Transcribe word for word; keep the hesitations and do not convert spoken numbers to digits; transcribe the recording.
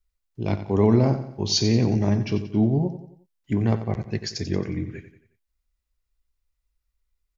La corola posee un ancho tubo y una parte exterior libre.